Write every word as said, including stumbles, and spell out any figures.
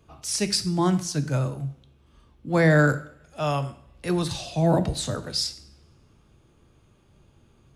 six months ago where um, it was horrible service.